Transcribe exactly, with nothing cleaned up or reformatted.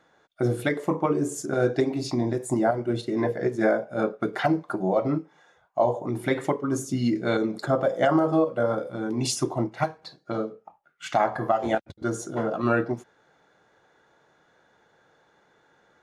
Also Flag Football ist, äh, denke ich, in den letzten Jahren durch die N F L sehr äh, bekannt geworden. Auch und Flag Football ist die äh, körperärmere oder äh, nicht so kontaktstarke äh, Variante des äh, American